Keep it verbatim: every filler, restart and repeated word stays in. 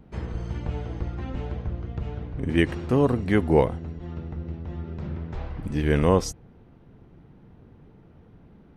Виктор Гюго. девяносто